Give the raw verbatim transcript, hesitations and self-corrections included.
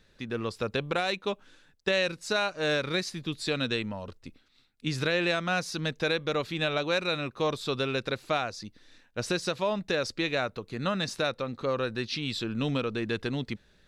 dello Stato ebraico. Terza, eh, restituzione dei morti. Israele e Hamas metterebbero fine alla guerra nel corso delle tre fasi. La stessa fonte ha spiegato che non è stato ancora deciso il numero dei detenuti